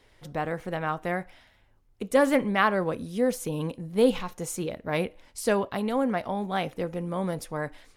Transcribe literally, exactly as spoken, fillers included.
better for them out there. It doesn't matter what you're seeing. They have to see it, right? So I know in my own life, there have been moments where